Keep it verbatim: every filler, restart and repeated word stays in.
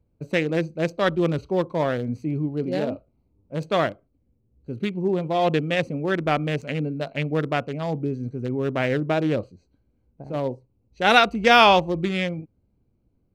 Let's take let's let's start doing a scorecard and see who really yeah. up. Let's start. Because people who involved in mess and worried about mess ain't enough, ain't worried about their own business because they worry about everybody else's. Right. So shout out to y'all for being